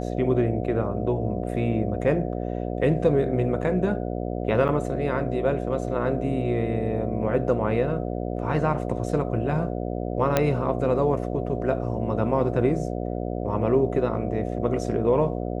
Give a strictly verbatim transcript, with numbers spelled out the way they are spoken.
ثري دي موديلنج كده عندهم في مكان، انت من المكان ده يعني انا مثلا ايه عندي بلف مثلا، عندي معده معينه فعايز اعرف تفاصيلها كلها، وانا ايه هفضل ادور في كتب؟ لا، هم جمعوا داتابيز وعملوه كده عند في مجلس الاداره